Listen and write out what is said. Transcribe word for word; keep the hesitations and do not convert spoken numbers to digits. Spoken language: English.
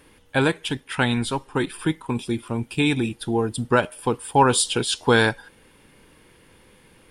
Electric trains operate frequently from Keighley towards Bradford Forrester Square.